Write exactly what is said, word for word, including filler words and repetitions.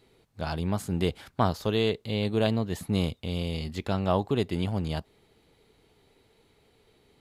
がありますんで、まあ、それぐらいのですね、えー、時間が遅れて日本にやって